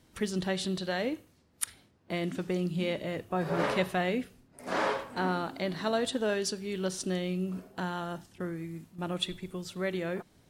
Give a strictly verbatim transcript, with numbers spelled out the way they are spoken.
presentation today and for being here at Boho Cafe. Uh, and hello to those of you listening uh, through Manawatu People's Radio.